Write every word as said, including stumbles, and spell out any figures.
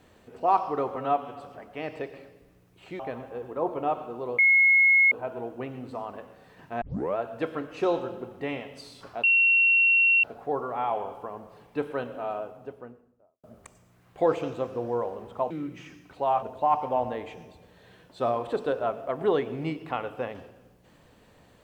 The clock would open up. It's a gigantic, huge, and it would open up. The little, it had little wings on it. And, uh, different children would dance at the quarter hour from different, uh, different portions of the world. It was called huge clock, the clock of all nations. So it's just a, a really neat kind of thing.